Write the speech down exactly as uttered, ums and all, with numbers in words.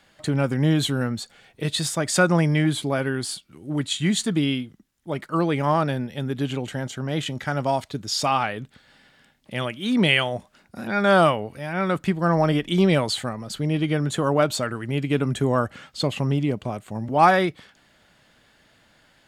to another newsrooms. It's just like suddenly newsletters, which used to be like early on in, in the digital transformation, kind of off to the side. And like email, I don't know. I don't know if people are going to want to get emails from us. We need to get them to our website, or we need to get them to our social media platform. Why?